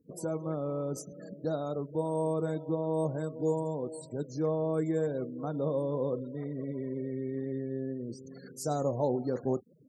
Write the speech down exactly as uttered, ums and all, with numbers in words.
است در بارگاه قدس که جای ملال نیست. سرهای قدس